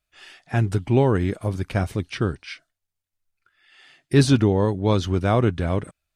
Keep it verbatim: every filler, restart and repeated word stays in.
and the glory of the Catholic Church. Isidore was without a doubt